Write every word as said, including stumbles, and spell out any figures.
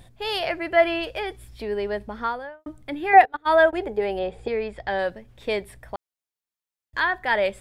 Hey everybody, it's Julie with Mahalo, and here at Mahalo we've been doing a series of kids classes. I've got a